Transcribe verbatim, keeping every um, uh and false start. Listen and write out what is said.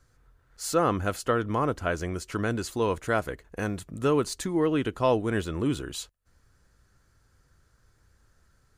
Some have started monetizing this tremendous flow of traffic, and though it's too early to call winners and losers,